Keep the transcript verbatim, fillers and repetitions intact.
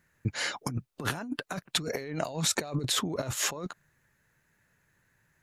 und brandaktuellen Ausgabe zu Erfolg